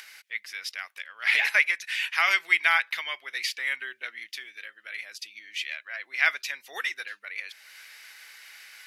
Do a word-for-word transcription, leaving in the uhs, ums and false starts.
exist out there, right? Yeah. Like, it's, how have we not come up with a standard W two that everybody has to use yet, right? We have a ten forty that everybody has.